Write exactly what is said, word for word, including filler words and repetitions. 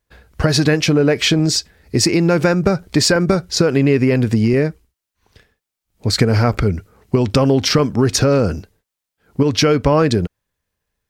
Presidential elections, is it in November, December, certainly near the end of the year? What's going to happen? Will Donald Trump return? Will Joe Biden?